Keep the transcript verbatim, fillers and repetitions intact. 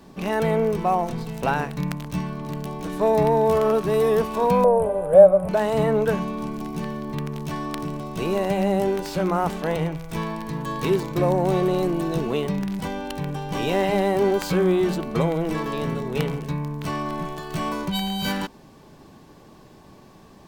Cannonballs fly before the forever band. The answer, my friend, is blowing in the wind. The answer is blowing in the wind.